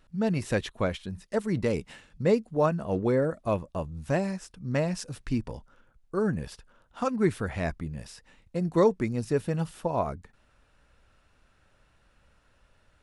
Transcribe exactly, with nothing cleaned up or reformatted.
many such questions every day make one aware of a vast mass of people, earnest, hungry for happiness, and groping as if in a fog.